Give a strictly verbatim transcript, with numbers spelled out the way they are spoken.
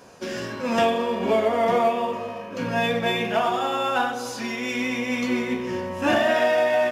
The world, they may not see.